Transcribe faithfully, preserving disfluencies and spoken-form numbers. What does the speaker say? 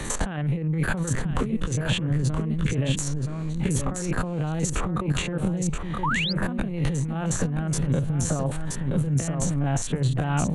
time, he had recovered complete possession of his own impudence. His party-colored eyes twinkled cheerfully, and accompanied his modest announcement of himself with the dancing master's bow.